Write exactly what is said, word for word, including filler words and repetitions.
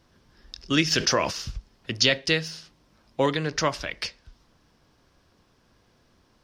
Lithotroph. Adjective. Organotrophic.